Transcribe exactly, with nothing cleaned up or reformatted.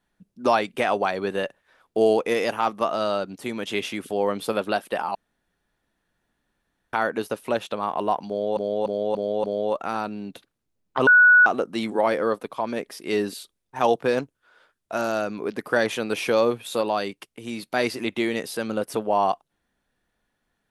like get away with it, or it'd have um too much issue for them, so they've left it out. Characters, they've fleshed them out a lot more, more, more, more, more, and I like that the writer of the comics is helping um with the creation of the show. So like he's basically doing it similar to what